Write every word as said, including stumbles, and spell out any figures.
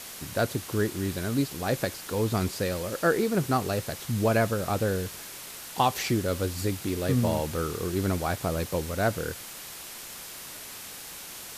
That's a great reason. At least LifeX goes on sale, or, or even if not LifeX, whatever other offshoot of a Zigbee light bulb, mm-hmm. or, or even a Wi-Fi light bulb, whatever.